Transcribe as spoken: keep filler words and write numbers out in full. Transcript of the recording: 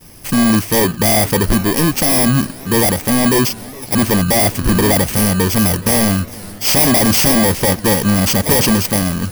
truly felt bad for the people. Anytime they got a fan base, I be feeling bad for people that got a fan base. I'm like, dang, somebody somewhere fucked up, you know what I'm saying? Of course, understand me.